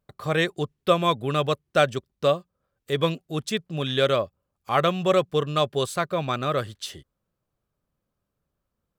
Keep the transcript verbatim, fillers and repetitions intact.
ପାଖରେ ଉତ୍ତମ ଗୁଣବତ୍ତାଯୁକ୍ତ ଏବଂ ଉଚିତ ମୂଲ୍ୟର ଆଡ଼ମ୍ବରପୂର୍ଣ୍ଣ ପୋଷାକମାନ ରହିଛି ।